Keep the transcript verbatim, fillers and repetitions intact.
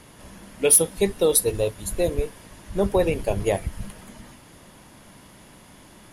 Los objetos de la episteme no pueden cambiar.